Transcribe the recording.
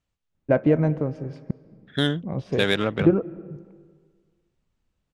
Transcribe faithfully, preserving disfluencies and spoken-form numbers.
La pierna entonces, Mm, no se sé. abrió la Yo pierna. lo,